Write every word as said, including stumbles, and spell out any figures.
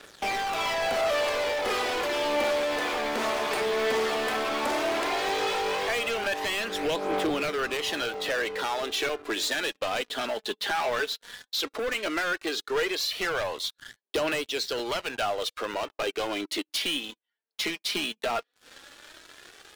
How you doing, Met fans? Welcome to another edition of the Terry Collins Show, presented by Tunnel to Towers, supporting America's greatest heroes. Donate just eleven dollars per month by going to T two T dot